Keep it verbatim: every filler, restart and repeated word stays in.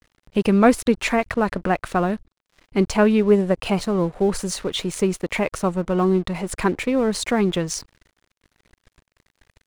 He can mostly track like a blackfellow, and tell you whether the cattle or horses which he sees the tracks of are belonging to his country or a stranger's.